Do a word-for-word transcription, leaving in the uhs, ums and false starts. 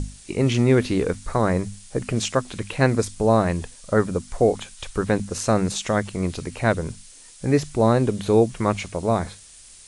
The ingenuity of Pine had constructed a canvas blind over the port to prevent the sun striking into the cabin, and this blind absorbed much of the light.